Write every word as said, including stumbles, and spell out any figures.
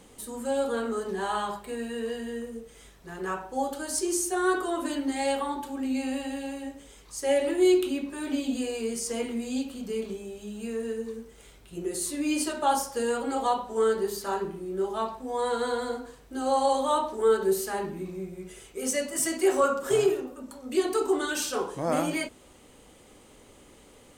Souverain monarque, d'un apôtre si saint qu'on vénère en tout lieu, c'est lui qui peut lier, c'est lui qui délie. Qui ne suit ce pasteur n'aura point de salut, n'aura point, n'aura point de salut. Et c'était repris bientôt comme un chant. Ouais. Mais il est